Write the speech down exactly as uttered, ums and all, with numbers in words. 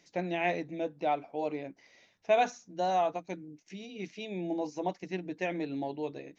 مستني عائد مادي على الحوار يعني. فبس ده أعتقد في في منظمات كتير بتعمل الموضوع ده يعني.